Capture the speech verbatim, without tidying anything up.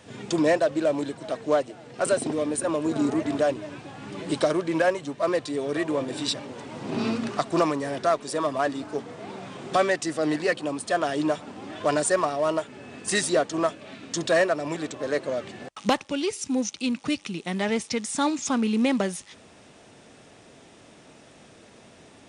tumeenda bila mwili kutakuaje? Sasa si ndio wamesema mwili irudi ndani. Ikarudi ndani juu permit already wamefisha. Hakuna mwenye anataka kusema mahali iko. Permit familia kina msichana haina. Wanasema hawana. Sisi hatuna. Tutaenda na mwili tupeleke wapi? But police moved in quickly and arrested some family members